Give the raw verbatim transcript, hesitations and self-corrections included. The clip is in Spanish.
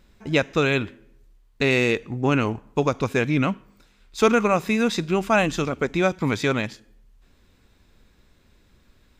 y actor él. Eh, bueno, poco actuación aquí, ¿no? Son reconocidos y triunfan en sus respectivas profesiones.